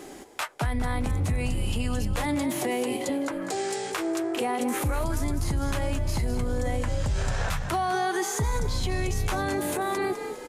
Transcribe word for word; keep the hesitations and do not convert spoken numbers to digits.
By ninety-three, he was bending fate, getting frozen too late, too late. Ball of the century spun from